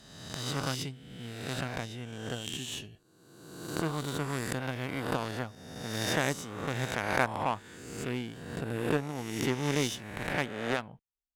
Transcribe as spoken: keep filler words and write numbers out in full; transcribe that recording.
很高兴，也非常感谢你的支持。最后的最后也跟大家预告一下，我们下一集会讲干话，所以可能跟我们节目类型不太一样哦。